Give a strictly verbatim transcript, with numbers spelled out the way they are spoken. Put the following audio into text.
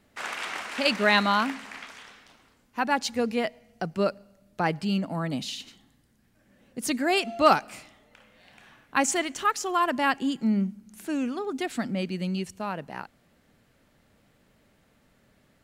Hey, Grandma, how about you go get a book by Dean Ornish? It's a great book. I said it talks a lot about eating food, a little different maybe than you've thought about.